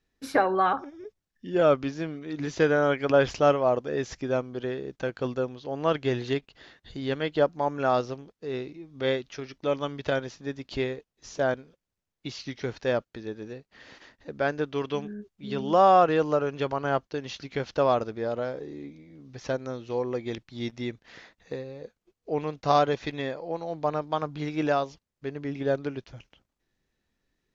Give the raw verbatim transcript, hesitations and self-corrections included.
İnşallah. Ya bizim liseden arkadaşlar vardı eskiden beri takıldığımız. Onlar gelecek. Yemek yapmam lazım. Ee, ve çocuklardan bir tanesi dedi ki sen içli köfte yap bize dedi. E, Ben de durdum. Hı hı. Yıllar yıllar önce bana yaptığın içli köfte vardı bir ara. E, Senden zorla gelip yediğim. E, Onun tarifini, onu bana bana bilgi lazım. Beni bilgilendir lütfen.